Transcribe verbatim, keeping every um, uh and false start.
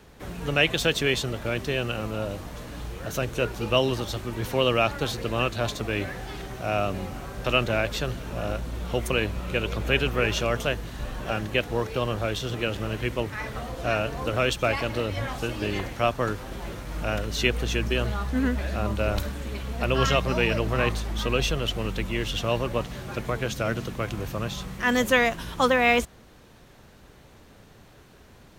The mica situation in the county, and, and uh, I think that the bill that's before the rectors at the minute has to be um, put into action. Uh, hopefully get it completed very shortly and get work done on houses and get as many people uh, their house back into the, the, the proper uh, shape they should be in. Mm-hmm. And uh, I know it's not going to be an overnight solution, it's going to take years to solve it, but the quicker started, the quicker it'll be finished. And is there other areas